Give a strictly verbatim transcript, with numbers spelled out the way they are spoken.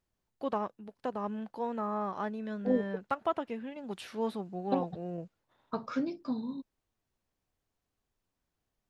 먹고 나, 먹다 남거나 어, 아니면은 땅바닥에 흘린 거 주워서 어, 먹으라고. 아, 그니까.